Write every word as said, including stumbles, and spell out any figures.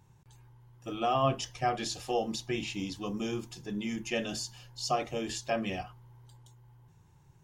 The large caudiciform species were moved to the new genus Cycostemia.